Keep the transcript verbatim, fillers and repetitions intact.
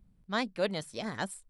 My goodness, yes.